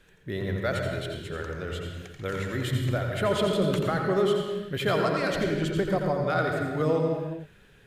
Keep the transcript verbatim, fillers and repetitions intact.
being invested is concerned, and there's there's reason for that. Michelle Simpson is back with us. Michelle, let me ask you to just pick up on that, if you will.